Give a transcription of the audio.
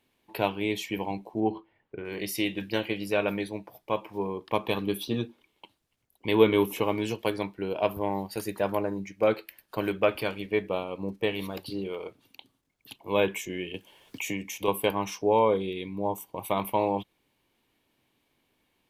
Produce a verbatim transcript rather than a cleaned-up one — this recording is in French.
carré, suivre en cours, euh, essayer de bien réviser à la maison pour pas, pour, pas perdre le fil. Mais ouais, mais au fur et à mesure, par exemple, avant, ça c'était avant l'année du bac, quand le bac est arrivé, bah, mon père il m'a dit, euh, ouais, tu, tu, tu dois faire un choix, et moi, fr- enfin, enfin,